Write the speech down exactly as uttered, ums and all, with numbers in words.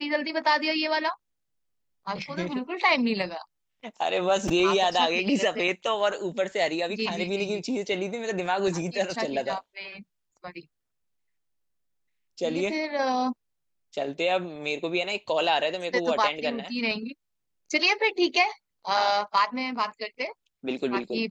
जल्दी बता दिया ये वाला। आपको तो बिल्कुल टाइम नहीं लगा। अरे बस यही आप याद अच्छा आ गया कि खेले वैसे। सफेद तो और ऊपर से हरी, अभी जी खाने जी जी पीने की जी। चीजें चली थी, मेरा दिमाग उसी की काफी तरफ अच्छा चल रहा खेला था। आपने। सॉरी। चलिए चलिए फिर अ, चलते हैं। अब मेरे को भी है ना एक कॉल आ रहा है, तो मेरे को से वो तो अटेंड बातें करना है। होती रहेंगी। चलिए फिर ठीक है, हाँ, अ, बाद में बात करते हैं। बिल्कुल बिल्कुल। बाकी